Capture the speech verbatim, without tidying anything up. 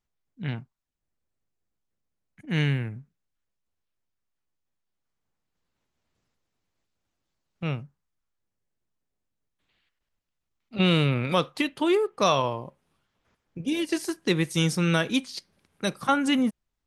うん。うん。うん。うん。まあ、て、というか、芸術って別にそんな、一、なんか完全に